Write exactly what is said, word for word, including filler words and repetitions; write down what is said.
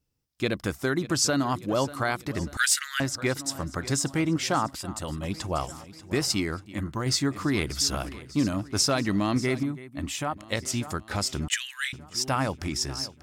Get up to thirty percent off well-crafted and personalized gifts from participating shops until May twelfth. This year, embrace your creative side. You know, the side your mom gave you, and shop Etsy for custom jewelry, style pieces,